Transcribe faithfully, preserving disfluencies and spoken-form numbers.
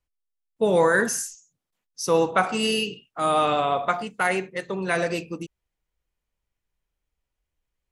course. So paki uh, paki-type itong lalagay ko dito.